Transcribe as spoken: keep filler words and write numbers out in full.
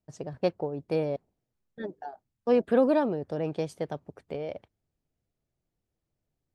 たちが結構いて、なんか、そういうプログラムと連携してたっぽくて。